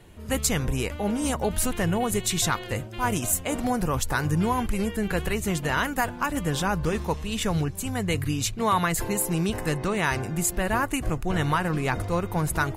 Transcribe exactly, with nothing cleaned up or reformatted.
Decembrie o mie opt sute nouăzeci și șapte, Paris. Edmond Rostand nu a împlinit încă treizeci de ani, dar are deja doi copii și o mulțime de griji. Nu a mai scris nimic de doi ani. Disperat îi propune marelui actor Constant